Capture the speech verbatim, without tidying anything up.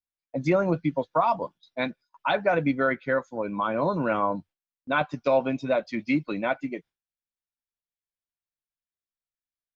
and dealing with people's problems. And I've got to be very careful in my own realm not to delve into that too deeply, not to get